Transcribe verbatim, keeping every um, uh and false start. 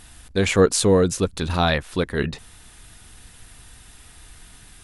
Their short swords lifted high flickered.